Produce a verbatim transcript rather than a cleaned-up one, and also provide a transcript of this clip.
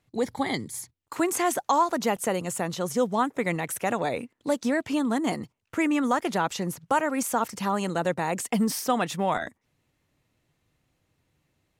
with Quince. Quince has all the jet-setting essentials you'll want for your next getaway, like European linen, premium luggage options, buttery soft Italian leather bags, and so much more.